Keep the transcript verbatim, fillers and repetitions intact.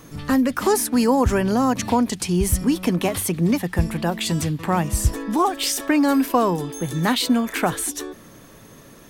And because we order in large quantities, we can get significant reductions in price. Watch spring unfold with National Trust.